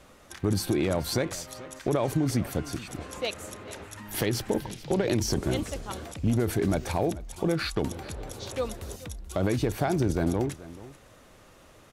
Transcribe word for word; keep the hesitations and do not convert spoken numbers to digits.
Würdest du eher auf Sex oder auf Musik verzichten? Sex. Facebook oder Instagram? Instagram. Lieber für immer taub oder stumm? Stumm. Bei welcher Fernsehsendung